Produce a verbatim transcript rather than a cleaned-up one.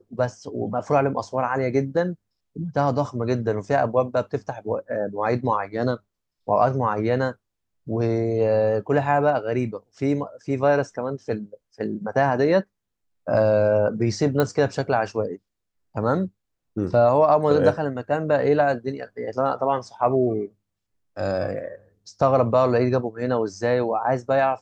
بس ومقفول عليهم اسوار عاليه جدا، ومتاهه ضخمه جدا، وفيها ابواب بقى بتفتح بو- آه، مواعيد معينه واوقات معينه، وكل حاجه بقى غريبه. وفي م- في فيروس كمان في ال- في المتاهه ديت، آه، بيصيب ناس كده بشكل عشوائي. تمام. مم. فهو اول ما تمام. دخل المكان بقى ايه، لقى الدنيا يعني، طبعا طبعاً صحابه آه، استغرب بقى، ولا ايه جابهم هنا وازاي، وعايز بقى يعرف